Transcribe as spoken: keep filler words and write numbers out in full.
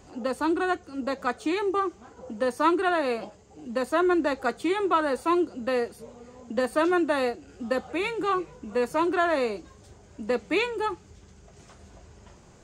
de sangre de, de cachimba, de sangre de, de semen de cachimba, de, sang, de, de semen de, de pinga, de sangre de, de pinga.